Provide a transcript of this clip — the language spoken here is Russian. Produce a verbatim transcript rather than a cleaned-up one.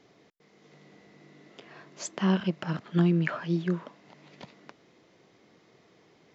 старый портной михаил